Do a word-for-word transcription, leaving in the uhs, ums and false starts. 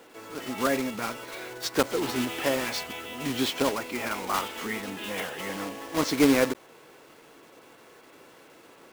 Writing about stuff that was in the past, you just felt like you had a lot of freedom there, you know. Once again, you had to